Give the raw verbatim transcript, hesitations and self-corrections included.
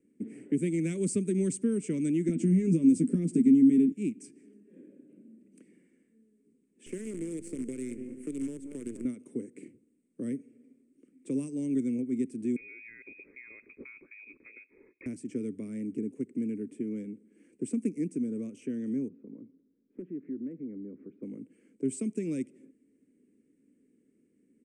You're thinking that was something more spiritual, and then you got your hands on this acrostic and you made it eat. Sharing a meal with somebody, for the most part, is not quick, right? It's a lot longer than what we get to do. Pass each other by and get a quick minute or two in. There's something intimate about sharing a meal with someone, especially if you're making a meal for someone. There's something like